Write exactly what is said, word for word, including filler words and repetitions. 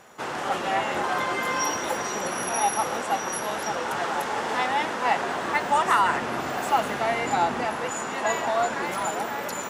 係咩？係係果頭啊！壽司雞誒咩？俾豉油湯點啊！